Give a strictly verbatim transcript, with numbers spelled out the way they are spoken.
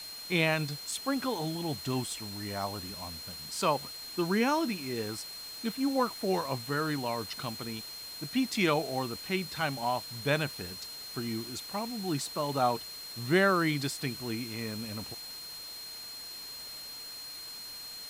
and sprinkle a little dose of reality on things. So the reality is, if you work for a very large company, the P T O or the paid time off benefit for you is probably spelled out very distinctly in an employee.